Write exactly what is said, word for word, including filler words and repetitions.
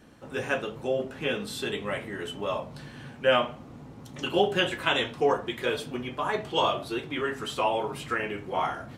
they have the gold pins sitting right here as well. Now, the gold pins are kind of important because when you buy plugs, they can be ready for solid or stranded wire.